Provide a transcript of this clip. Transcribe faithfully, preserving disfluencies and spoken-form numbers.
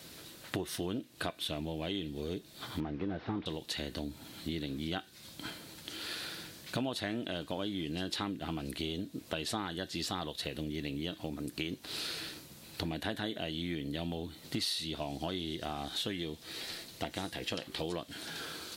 撥款及常務委員會文件係三十六斜洞二零二一。咁我請誒、呃、各位議員咧參閱下文件第三十一至三十六斜洞二零二一號文件，同埋睇睇誒議員有冇啲事項可以啊、呃、需要大家提出嚟討論。